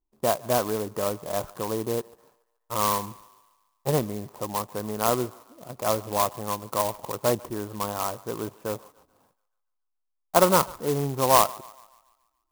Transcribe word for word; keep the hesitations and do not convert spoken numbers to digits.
that that really does escalate it. Um, and it means so much. I mean, I was like I was watching on the golf course. I had tears in my eyes. It was just, I don't know. It means a lot.